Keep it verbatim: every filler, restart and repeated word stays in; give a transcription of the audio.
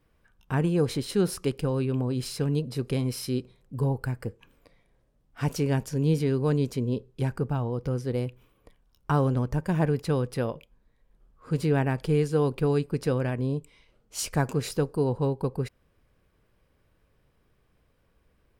有吉修介教諭も一緒に受験し合格。はちがつにじゅうごにちに役場を訪れ、青野隆治町長、藤原慶三教育長らに資格取得を報告し、